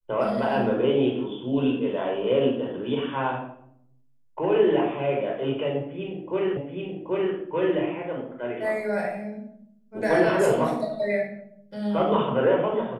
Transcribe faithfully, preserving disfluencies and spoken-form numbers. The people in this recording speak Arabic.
سواء بقى امم. مباني فصول العيال، الريحة، كل حاجة، الكانتين، كل كانتين كل كل حاجة مختلفة. ايوه ايوه. لا وكل لا، حاجة صدمة صد... حضارية. امم. صدمة حضارية فظيعة.